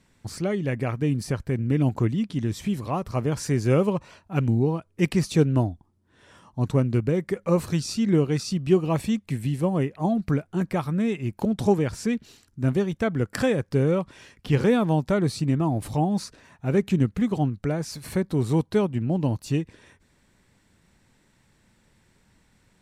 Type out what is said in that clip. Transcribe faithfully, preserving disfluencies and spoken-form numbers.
En cela, il a gardé une certaine mélancolie qui le suivra à travers ses œuvres, amour et questionnement. Antoine Debec offre ici le récit biographique vivant et ample, incarné et controversé d'un véritable créateur qui réinventa le cinéma en France avec une plus grande place faite aux auteurs du monde entier,